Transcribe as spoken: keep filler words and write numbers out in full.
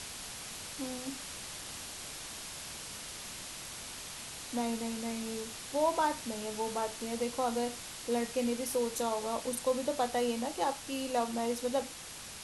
नहीं नहीं नहीं, वो बात नहीं है, वो बात नहीं है। देखो, अगर लड़के ने भी सोचा होगा, उसको भी तो पता ही है ना कि आपकी लव मैरिज मतलब